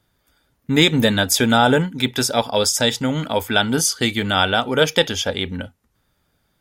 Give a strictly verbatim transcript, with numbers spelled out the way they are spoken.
Neben den nationalen gibt es auch Auszeichnungen auf Landes-, regionaler oder städtischer Ebene.